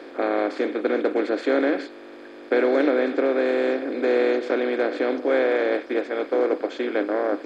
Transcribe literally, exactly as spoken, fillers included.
a ciento treinta pulsaciones, pero bueno, dentro de, de esa limitación pues estoy haciendo todo lo posible, ¿no?